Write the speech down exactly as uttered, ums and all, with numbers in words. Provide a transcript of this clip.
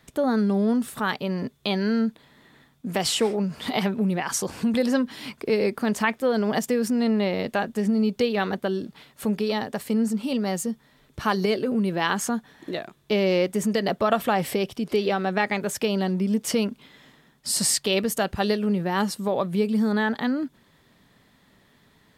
Der er nogen fra en anden version af universet. Hun bliver ligesom øh, kontaktet af nogen. Altså det er jo sådan en, øh, der, det er sådan en idé om, at der fungerer, der findes en hel masse parallelle universer. Yeah. Øh, det er sådan den der butterfly-effekt-idé om, at hver gang der sker en eller anden lille ting, så skabes der et parallelt univers, hvor virkeligheden er en anden.